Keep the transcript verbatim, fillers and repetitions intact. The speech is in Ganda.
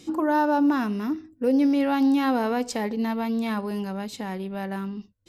Olunaku lw'abamaama lunyumirwa nnyo abo abakyalina bannyaabwe nga bakyali balamu.